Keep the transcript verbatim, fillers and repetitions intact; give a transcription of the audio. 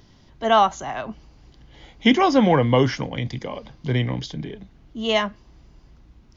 But also... He draws a more emotional anti-god than Ian Ormston did. Yeah.